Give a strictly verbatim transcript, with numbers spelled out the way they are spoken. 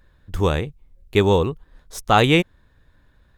ধোঁৱাই কেৱল ষ্টাইয়েই